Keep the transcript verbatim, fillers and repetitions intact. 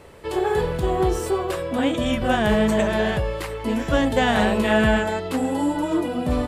May iba na yung pandangat.